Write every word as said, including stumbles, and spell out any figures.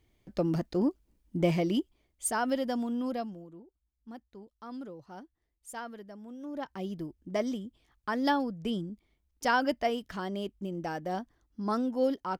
ತೊಂಬತ್ತು, ದೆಹಲಿ ಸಾವಿರದ ಮುನ್ನೂರ ಮೂರು ಮತ್ತು ಅಮ್ರೋಹಾ ಸಾವಿರದ ಮುನ್ನೂರ ಐದು ದಲ್ಲಿ ಅಲ್ಲಾವುದ್ದೀನ್ ಚಾಗತೈ ಖಾನೇತ್‌ನಿಂದಾದ ಮಂಗೋಲ್